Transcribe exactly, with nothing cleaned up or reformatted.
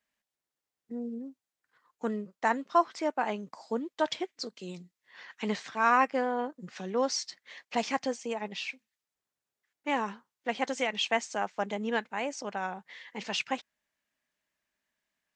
Mhm. Und dann braucht sie aber einen Grund, dorthin zu gehen. Eine Frage, 'n Verlust. Vielleicht hatte sie eine Sch ja, vielleicht hatte sie eine Schwester, von der niemand weiß oder ein Versprechen.